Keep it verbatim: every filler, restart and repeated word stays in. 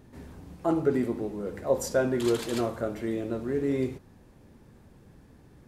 Unbelievable work, outstanding work in our country, and a really